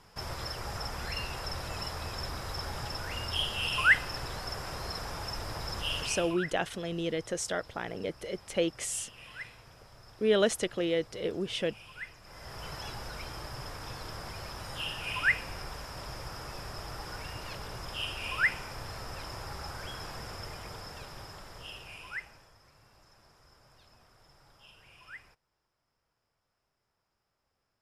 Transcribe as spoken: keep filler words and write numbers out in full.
So we definitely needed to start planning. It, it takes, realistically, it, it we should.